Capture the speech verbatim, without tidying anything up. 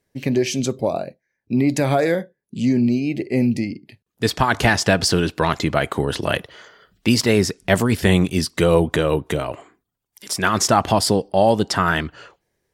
Conditions apply. Need to hire? You need Indeed. This podcast episode is brought to you by Coors Light. These days, everything is go, go, go. It's nonstop hustle all the time.